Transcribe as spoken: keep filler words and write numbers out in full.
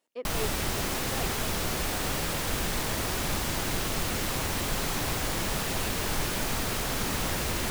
It made